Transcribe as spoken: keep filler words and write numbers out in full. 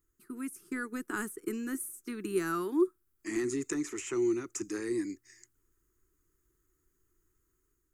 who is here with us in the studio. Angie, thanks for showing up today and